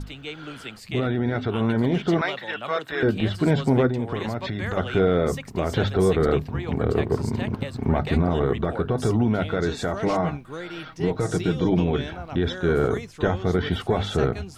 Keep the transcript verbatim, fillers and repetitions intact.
Bună dimineața, domnule ministru. Înainte de toate, dispuneți cumva de informații dacă la această oră matinală, dacă toată lumea care se afla blocată pe drumuri este teafără și scoasă